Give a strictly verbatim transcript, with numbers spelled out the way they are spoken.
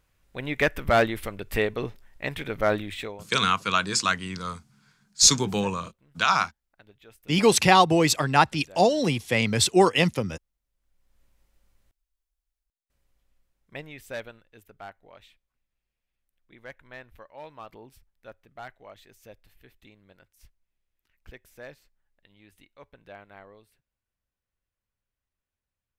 When you get the value from the table, enter the value shown. Feeling, I feel like this like either Super Bowl or die. The Eagles Cowboys are not the only famous or infamous. Menu seven is the backwash. We recommend for all models that the backwash is set to fifteen minutes. Click Set and use the up and down arrows